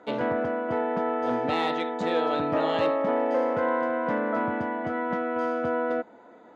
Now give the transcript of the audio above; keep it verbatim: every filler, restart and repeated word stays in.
The magic to anoint